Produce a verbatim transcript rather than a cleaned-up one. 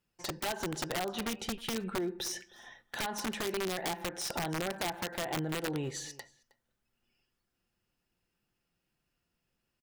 to dozens of L G B T Q groups concentrating their efforts on North Africa and the Middle East.